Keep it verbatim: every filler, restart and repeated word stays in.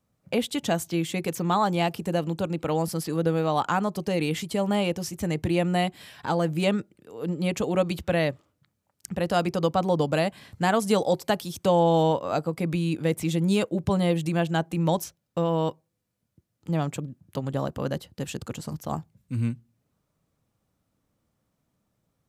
Ešte častejšie, keď som mala nejaký teda vnútorný problém, som si uvedomovala, áno, toto je riešiteľné, je to síce nepríjemné, ale viem niečo urobiť pre, preto, aby to dopadlo dobre. Na rozdiel od takýchto ako keby vecí, že nie úplne vždy máš nad tým moc. Uh, nemám čo tomu ďalej povedať. To je všetko, čo som chcela. Mhm.